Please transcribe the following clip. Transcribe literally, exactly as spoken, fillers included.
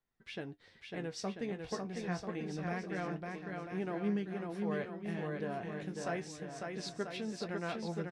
And if something and if important is happening in the background, background, you know, we make you know for it and uh, concise, concise descriptions that are not over